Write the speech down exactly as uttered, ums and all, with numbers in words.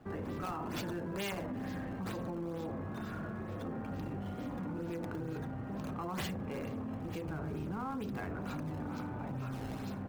たりとかするんで、そこもちょっとねなるべく合わせていけたらいいなみたいな感じがあります。